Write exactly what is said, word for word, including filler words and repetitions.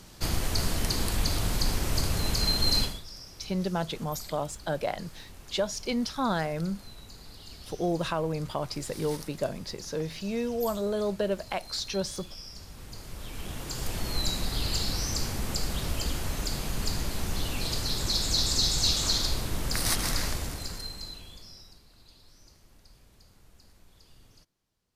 Tinder Magic Masterclass again, just in time for all the Halloween parties that you'll be going to. So if you want a little bit of extra support,